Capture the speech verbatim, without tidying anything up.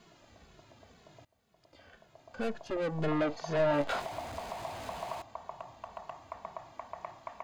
Как тебя, блядь, зовут?